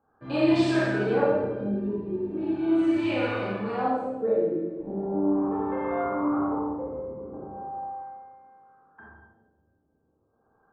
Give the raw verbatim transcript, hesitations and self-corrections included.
In this short video, I'm going to give you three things to do in Wales, Britain.